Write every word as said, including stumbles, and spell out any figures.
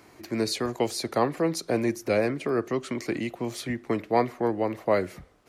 Between a circle's circumference and its diameter approximately equals three point one four one five.